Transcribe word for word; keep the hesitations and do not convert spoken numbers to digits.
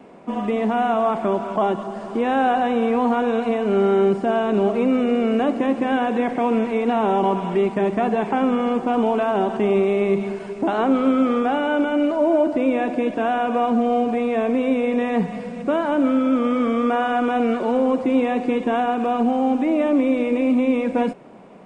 بها وحقت يا أيها الإنسان إنك كادح إلى ربك كدحا فملاقيه فأما من أوتي كتابه بيمينه فأما من أوتي كتابه بيمينه